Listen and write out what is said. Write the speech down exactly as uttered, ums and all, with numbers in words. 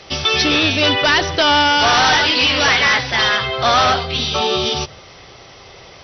Choosing pastor.